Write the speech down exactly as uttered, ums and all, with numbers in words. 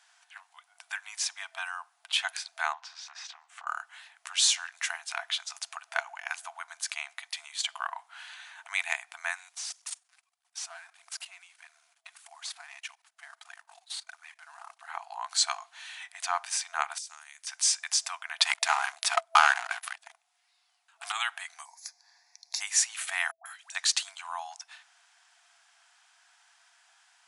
you know, there needs to be a better checks and balances system for for certain transactions, let's put it that way, as the women's game continues to grow. I mean, hey, the men's side of things can't even enforce financial fair play rules, and they've been around for how long, so it's obviously not a science. It's, it's still going to take time to iron out everything. Another big move, Casey Fair, sixteen-year-old